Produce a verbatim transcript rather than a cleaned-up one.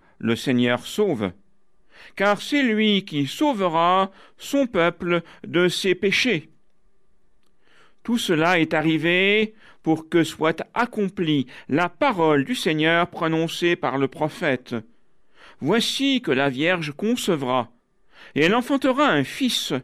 le Seigneur sauve, car c'est lui qui sauvera son peuple de ses péchés. Tout cela est arrivé pour que soit accomplie la parole du Seigneur prononcée par le prophète. Voici que la Vierge concevra, et elle enfantera un fils,